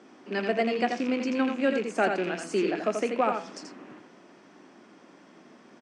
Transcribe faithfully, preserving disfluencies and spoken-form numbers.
na fydden ni'n gallu mynd i nofio dydd Sadwrn ar Sul achos ei gwallt.